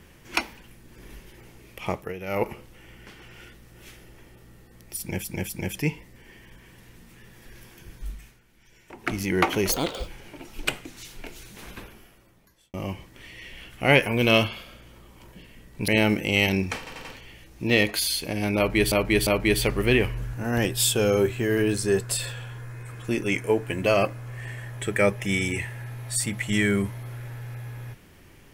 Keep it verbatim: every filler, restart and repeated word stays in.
Pop right out. It's nifty, nifty, nifty. Easy replacement. So, all right, I'm gonna Instagram and Nix, and that'll be a that'll be a that'll be a separate video. All right, so here is it, completely opened up. Took out the C P U